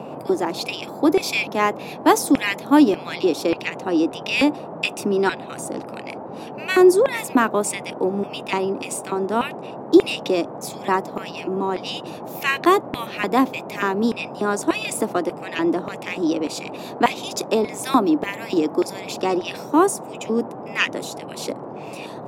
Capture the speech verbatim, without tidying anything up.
گذشته خود شرکت و صورت‌های مالی شرکت‌های دیگه اطمینان حاصل کنه. منظور از مقاصد عمومی در این استاندارد اینه که صورت‌های مالی فقط با هدف تأمین نیازهای استفاده کننده ها تهیه بشه و هیچ الزامی برای گزارشگری خاص وجود نداشته باشه.